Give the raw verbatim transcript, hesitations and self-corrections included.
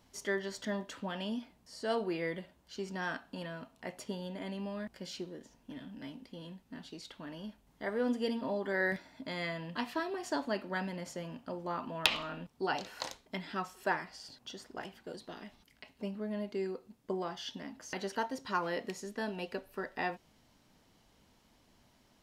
Sister just turned twenty. So weird. She's not, you know, a teen anymore because she was, you know, nineteen. Now she's twenty. Everyone's getting older, and I find myself like reminiscing a lot more on life and how fast just life goes by. I think we're gonna do blush next. I just got this palette. This is the Makeup Forever